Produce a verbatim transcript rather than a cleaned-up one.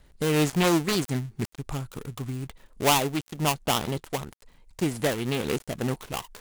"There is no reason," Mister Parker agreed, "why we should not dine at once. It is very nearly seven o'clock."